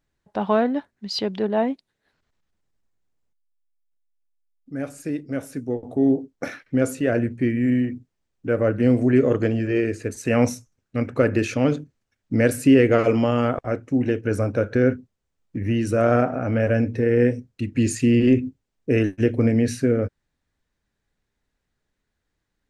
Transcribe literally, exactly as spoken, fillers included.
Parole, Monsieur Abdoulaye. Merci, merci beaucoup. Merci à l'U P U d'avoir bien voulu organiser cette séance, en tout cas d'échange. Merci également à tous les présentateurs, Visa, Amerante, T P C et l'économiste